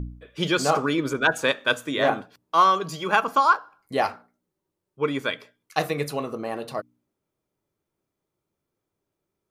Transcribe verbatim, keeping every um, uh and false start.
He just no. screams and that's it. That's the yeah. end. Um, do you have a thought? Yeah. What do you think? I think it's one of the Minotaurs.